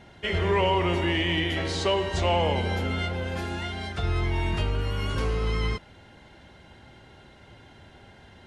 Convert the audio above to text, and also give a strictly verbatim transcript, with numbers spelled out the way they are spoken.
He grew to be so tall.